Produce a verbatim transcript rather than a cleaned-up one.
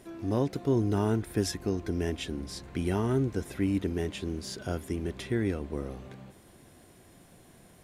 multiple non-physical dimensions beyond the three dimensions of the material world.